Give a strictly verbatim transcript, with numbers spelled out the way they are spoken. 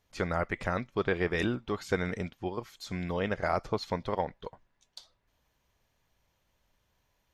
International bekannt wurde Revell durch seinen Entwurf zum neuen Rathaus von Toronto.